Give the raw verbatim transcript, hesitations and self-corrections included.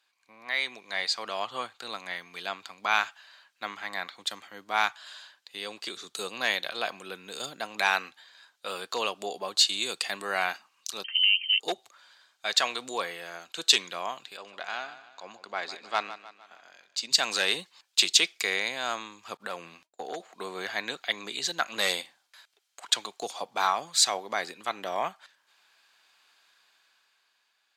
Ngay một ngày sau đó thôi, tức là ngày mười lăm tháng ba năm hai nghìn không trăm hai mươi ba, thì ông cựu thủ tướng này đã lại một lần nữa đăng đàn ở cái câu lạc bộ báo chí ở Canberra, tức là Úc. À, trong cái buổi uh, thuyết trình đó thì ông đã có một cái bài diễn văn uh, chín trang giấy chỉ trích cái um, hợp đồng của Úc đối với hai nước Anh Mỹ rất nặng nề. Trong cái cuộc họp báo sau cái bài diễn văn đó,